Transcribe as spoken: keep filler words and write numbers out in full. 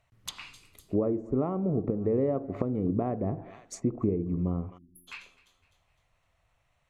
Waislamu hupendelea kufanya ibada siku ya Ijumaa.